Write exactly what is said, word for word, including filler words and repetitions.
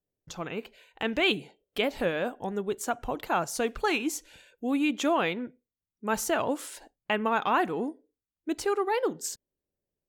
tonic, and B, get her on the Wits Up podcast. So please, will you join myself and my idol, Matilda Reynolds?